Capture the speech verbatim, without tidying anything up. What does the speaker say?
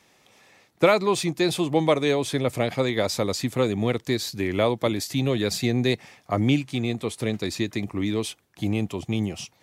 Tras los intensos bombardeos en la Franja de Gaza, la cifra de muertes del lado palestino ya asciende a mil quinientos treinta y siete, incluidos quinientos niños.